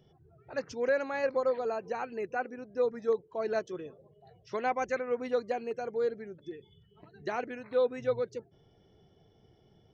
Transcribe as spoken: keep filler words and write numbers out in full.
আরে চোরের মায়ের বড় গলা, যার নেতার বিরুদ্ধে অভিযোগ কয়লা চোরের, সোনা পাচারের অভিযোগ যার নেতার বইয়ের বিরুদ্ধে, যার বিরুদ্ধে অভিযোগ হচ্ছে